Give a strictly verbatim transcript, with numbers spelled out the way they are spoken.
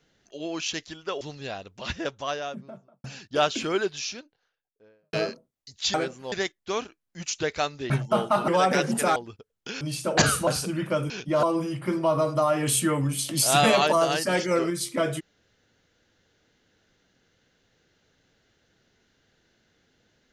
O şekilde uzun yani. Baya baya bir uzun. Ya şöyle düşün. E, iki direktör, üç dekan değil. Var ya bir tane. İşte Osmanlı bir kadın. Yağlı yıkılmadan daha yaşıyormuş. İşte ha, padişah görmüş kaç.